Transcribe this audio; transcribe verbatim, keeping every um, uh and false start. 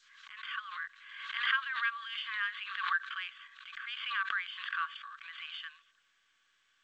and telework, and how they're revolutionizing the workplace, decreasing operations costs for organizations.